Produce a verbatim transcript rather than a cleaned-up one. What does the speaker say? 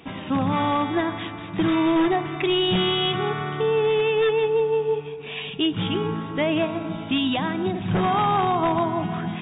Словно в струнах скрипки и чистое сияние слов.